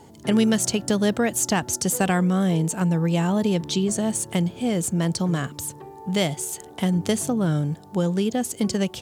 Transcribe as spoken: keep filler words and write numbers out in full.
and we must take deliberate steps to set our minds on the reality of Jesus and his mental maps. This, and this alone, will lead us into the